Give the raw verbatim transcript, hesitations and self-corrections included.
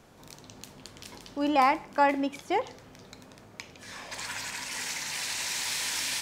we will add curd mixture.